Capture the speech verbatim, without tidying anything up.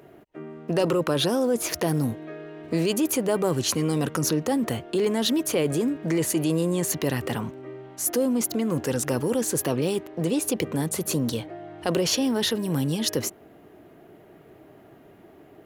Добро пожаловать в Тану. Введите добавочный номер консультанта или нажмите один для соединения с оператором. Стоимость минуты разговора составляет двести пятнадцать тенге. Обращаем ваше внимание, что все